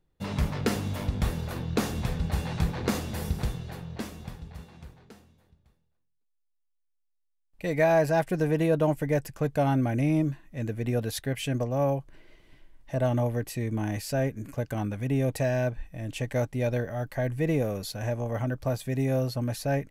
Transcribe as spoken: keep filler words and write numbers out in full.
Okay guys, after the video, don't forget to click on my name in the video description below. Head on over to my site and click on the video tab and check out the other archived videos. I have over one hundred plus videos on my site.